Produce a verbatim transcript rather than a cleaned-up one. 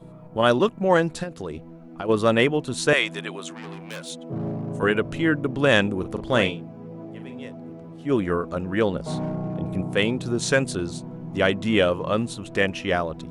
When I looked more intently, I was unable to say that it was really mist, for it appeared to blend with the plain, giving it a peculiar unrealness, and conveying to the senses the idea of unsubstantiality.